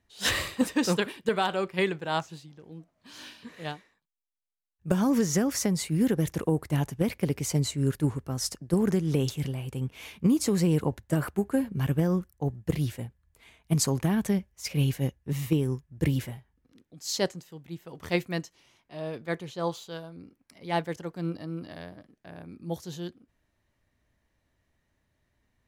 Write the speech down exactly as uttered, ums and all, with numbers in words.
Dus er, er waren ook hele brave zielen onder. Ja. Behalve zelfcensuur werd er ook daadwerkelijke censuur toegepast door de legerleiding. Niet zozeer op dagboeken, maar wel op brieven. En soldaten schreven veel brieven. Ontzettend veel brieven. Op een gegeven moment uh, werd er zelfs... Uh, ja, werd er ook een... een uh, uh, mochten ze...